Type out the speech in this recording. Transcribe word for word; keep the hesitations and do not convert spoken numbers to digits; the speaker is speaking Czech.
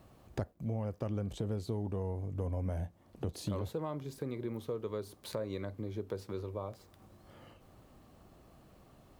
tak mu ho letadlem převezou do, do Nomé, do cíle. Stalo se vám, že jste někdy musel dovést psa jinak, než že pes vezl vás?